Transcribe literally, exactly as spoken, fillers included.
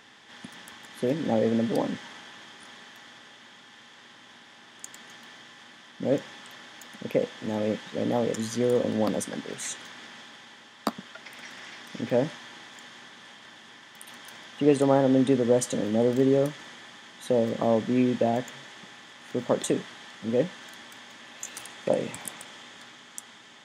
See, now we have number one. Right? Okay, now we right now we have zero and one as numbers. Okay? If you guys don't mind, I'm going to do the rest in another video. So I'll be back for part two. Okay? Bye.